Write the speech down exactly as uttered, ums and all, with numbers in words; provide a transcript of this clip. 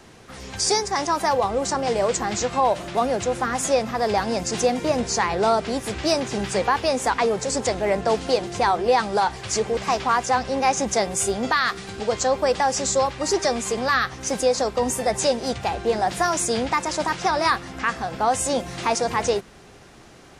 宣传照在网络上面流传之后，网友就发现她的两眼之间变窄了，鼻子变挺，嘴巴变小，哎呦，就是整个人都变漂亮了，直呼太夸张，应该是整形吧。不过周慧倒是说不是整形啦，是接受公司的建议改变了造型。大家说她漂亮，她很高兴，还说她这。